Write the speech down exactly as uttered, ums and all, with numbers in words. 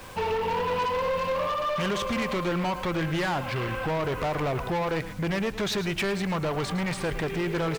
Nello spirito del motto del viaggio, il cuore parla al cuore, Benedetto sedicesimo da Westminster Cathedral